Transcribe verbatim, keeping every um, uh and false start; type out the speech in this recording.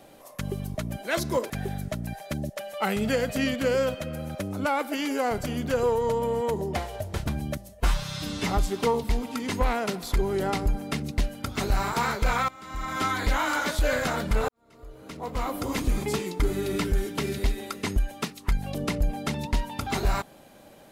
Let's go. Àyìndé ti dé, àlàáfíà ti dé o. Àsìkò Fuji vibes oya. Àlà àlà yá ṣe àná. Ọba Fuji ti gbèrègè.